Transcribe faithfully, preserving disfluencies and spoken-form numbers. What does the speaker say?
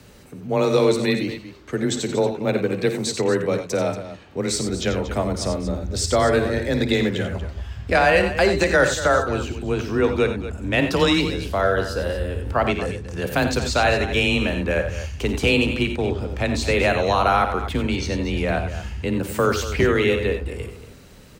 One of those maybe produced a goal. It might have been a different story, but uh, what are some of the general comments on the, the start and, and the game in general? Yeah, I didn't, I didn't think our start was, was real good mentally as far as uh, probably the, the defensive side of the game and uh, containing people. Penn State had a lot of opportunities in the uh, in the first period.